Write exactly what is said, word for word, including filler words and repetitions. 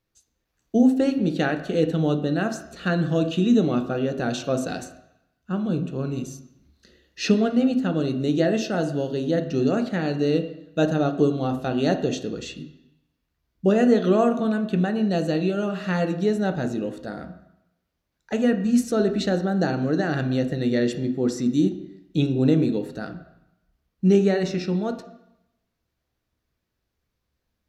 او فکر میکرد که اعتماد به نفس تنها کلید موفقیت اشخاص است، اما اینطور نیست. شما نمیتوانید نگرش را از واقعیت جدا کرده و توقع موفقیت داشته باشید. باید اقرار کنم که من این نظریه را هرگز نپذیرفتم. اگر بیست سال پیش از من در مورد اهمیت نگرش میپرسیدید، این گونه میگفتم: نگرش شما